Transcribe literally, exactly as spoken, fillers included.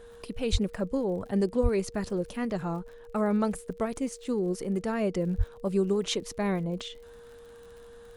occupation of Kabul and the glorious Battle of Kandahar are amongst the brightest jewels in the diadem of your lordship's baronage.